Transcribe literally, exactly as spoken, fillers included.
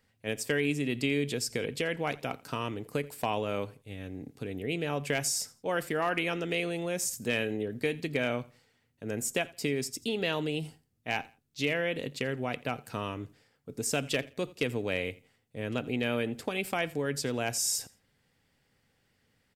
And it's very easy to do. Just go to jared white dot com and click follow and put in your email address. Or if you're already on the mailing list, then you're good to go. And then step two is to email me at jared at jared white dot com with the subject book giveaway. And let me know in twenty-five words or less